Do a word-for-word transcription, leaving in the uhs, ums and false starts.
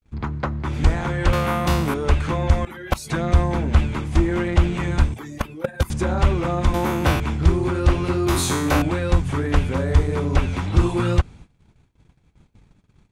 Now you're on the cornerstone, fearing you'll be left alone. Who will lose? Who will prevail? Who will